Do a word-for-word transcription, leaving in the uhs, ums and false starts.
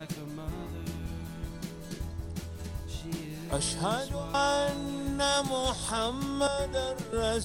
أشهد أن محمد رسول